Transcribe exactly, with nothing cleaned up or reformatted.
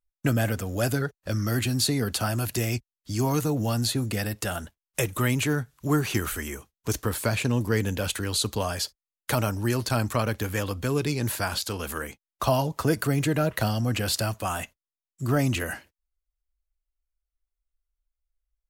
No matter the weather, emergency, or time of day, you're the ones who get it done. At Grainger, we're here for you with professional-grade industrial supplies. Count on real-time product availability and fast delivery. Call, click Grainger dot com, or just stop by. Grainger.